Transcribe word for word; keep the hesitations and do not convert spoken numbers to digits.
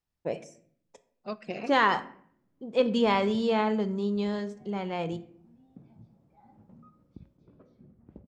pues. O Ok. sea, el día a día, los niños, la heladería.